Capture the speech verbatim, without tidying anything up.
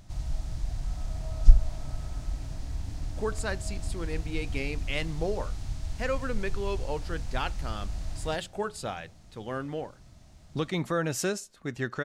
courtside seats to an N B A game, and more. Head over to michelob ultra dot com slash courtside to learn more. Looking for an assist with your credit?